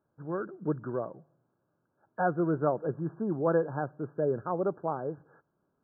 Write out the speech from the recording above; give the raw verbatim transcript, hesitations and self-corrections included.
His word would grow. As a result, as you see what it has to say and how it applies